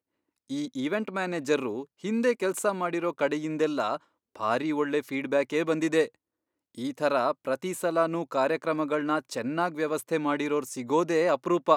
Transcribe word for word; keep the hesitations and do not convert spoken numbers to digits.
ಈ ಈವೆಂಟ್ ಮ್ಯಾನೇಜರ್ರು ಹಿಂದೆ ಕೆಲ್ಸ ಮಾಡಿರೋ ಕಡೆಯಿಂದೆಲ್ಲ ಭಾರಿ ಒಳ್ಳೆ ಫೀಡ್ಬ್ಯಾಕೇ ಬಂದಿದೆ. ಈ ಥರ ಪ್ರತೀ ಸಲನೂ ಕಾರ್ಯಕ್ರಮಗಳ್ನ ಚೆನ್ನಾಗ್ ವ್ಯವಸ್ಥೆ ಮಾಡಿರೋರ್ ಸಿಗೋದೇ ಅಪ್ರೂಪ.